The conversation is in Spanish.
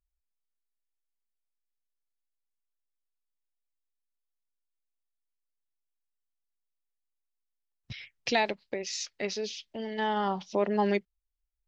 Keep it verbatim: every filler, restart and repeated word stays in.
Claro, pues eso es una forma muy